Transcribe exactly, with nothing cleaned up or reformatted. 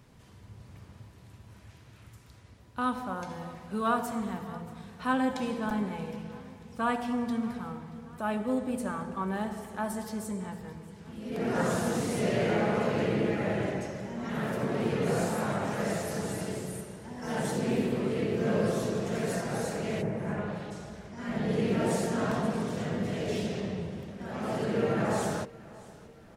Our Father, who art in heaven, hallowed be thy name. Thy kingdom come, thy will be done on earth as it is in heaven. Give us this day our daily bread, and forgive us our trespasses, as we forgive those who trespass against us. And lead us not into temptation, but deliver us.